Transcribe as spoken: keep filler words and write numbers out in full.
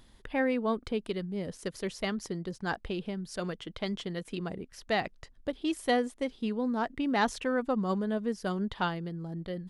Perry won't take it amiss if Sir Sampson does not pay him so much attention as he might expect, but he says that he will not be master of a moment of his own time in London.